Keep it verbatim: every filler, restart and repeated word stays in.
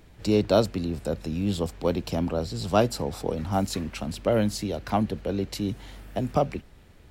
D A does believe that the use of body cameras is vital for enhancing transparency, accountability, and public